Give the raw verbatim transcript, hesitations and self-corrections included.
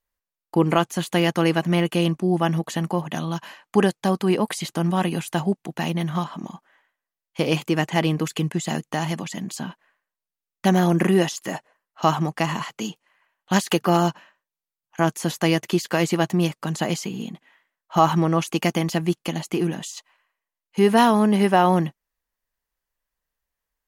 Kun ratsastajat olivat melkein puuvanhuksen kohdalla, pudottautui oksiston varjosta huppupäinen hahmo. He ehtivät hädintuskin pysäyttää hevosensa. Tämä on ryöstö, hahmo kähähti. Laskekaa! Ratsastajat kiskaisivat miekkansa esiin. Hahmo nosti kätensä vikkelästi ylös. Hyvä on, hyvä on.